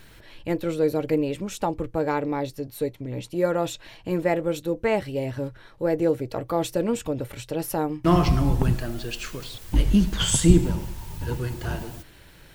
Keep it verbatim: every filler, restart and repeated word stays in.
Entre os dois organismos estão por pagar mais de dezoito milhões de euros em verbas do P R R. O edil Vítor Costa não esconde a frustração. Nós não aguentamos este esforço. É impossível aguentar